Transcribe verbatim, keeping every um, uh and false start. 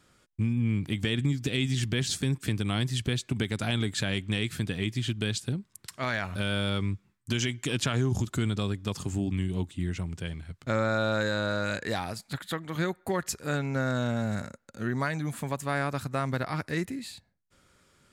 Mm, ik weet het niet of ik de ethisch het beste vind. Ik vind de nineties het beste. Toen ben ik uiteindelijk zei ik nee, ik vind de ethisch het beste. Oh ja. Um, dus ik, het zou heel goed kunnen dat ik dat gevoel nu ook hier zo meteen heb. Uh, uh, ja, zal ik nog heel kort een uh, reminder doen van wat wij hadden gedaan bij de ethisch?